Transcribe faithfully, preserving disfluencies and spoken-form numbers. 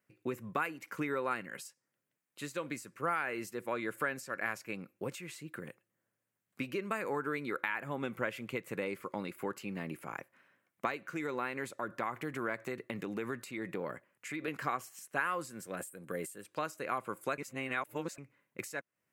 with Bite clear aligners. Just don't be surprised if all your friends start asking, what's your secret? Begin by ordering your at-home impression kit today for only fourteen ninety-five. Bite clear aligners are doctor-directed and delivered to your door. Treatment costs thousands less than braces, plus they offer flex nail focusing, except